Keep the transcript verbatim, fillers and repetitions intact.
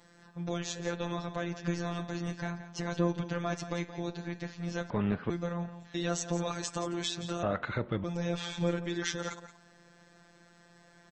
Больше вядомага палітыка Зелёнага Пазняка, ці гатовы падтрымаць байкот гэтых незаконных выбараў. Я з павагай стаўлюся да ка ха пэ бэ эн эф. Мы рабілі шэраг